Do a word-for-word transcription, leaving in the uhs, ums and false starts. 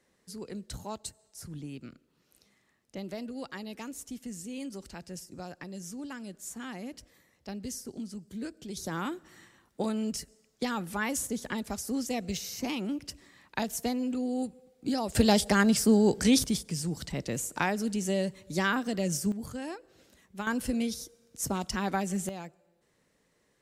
so im Trott zu leben. Denn wenn du eine ganz tiefe Sehnsucht hattest über eine so lange Zeit, dann bist du umso glücklicher und ja, weißt dich einfach so sehr beschenkt, als wenn du ja vielleicht gar nicht so richtig gesucht hättest. Also diese Jahre der Suche waren für mich zwar teilweise sehr